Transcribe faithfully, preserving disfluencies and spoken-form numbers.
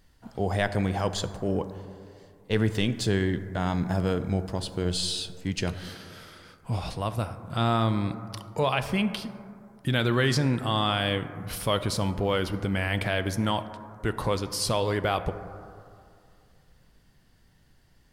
Or how can we help support everything to um, have a more prosperous future? Oh, I love that. Um, well, I think, you know, the reason I focus on boys with the Man Cave is not because it's solely about